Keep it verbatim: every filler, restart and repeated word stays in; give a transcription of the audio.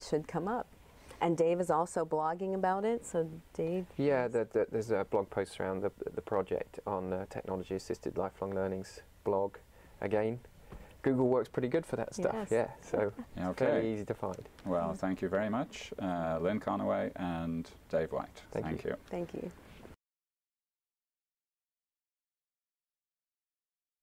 should come up. And Dave is also blogging about it, so Dave... Yeah, the, the, there's a blog post around the, the project on uh, Technology Assisted Lifelong Learning's blog. Again, Google works pretty good for that stuff, yes. yeah, so okay. very easy to find. Well, thank you very much, uh, Lynn Conaway and Dave White. Thank, thank you. you. Thank you.